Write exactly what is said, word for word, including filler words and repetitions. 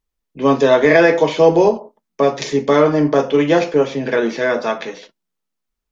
Durante la Guerra de Kosovo participaron en patrullas pero sin realizar ataques.